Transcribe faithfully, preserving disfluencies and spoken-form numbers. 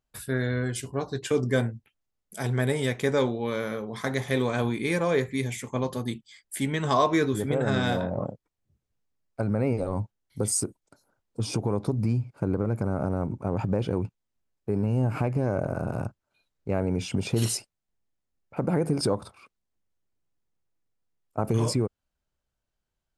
في شوكولاتة شوت جن ألمانية كده و- وحاجة حلوة أوي. إيه رأيك فيها الشوكولاتة دي؟ في منها أبيض هي وفي فعلا منها. آه، ألمانية اه. بس الشوكولاتات دي خلي بالك، انا انا ما بحبهاش قوي، لان هي حاجة آه، يعني مش مش هيلسي. بحب حاجات هيلسي اكتر. عارف اه، هيلسي ولا؟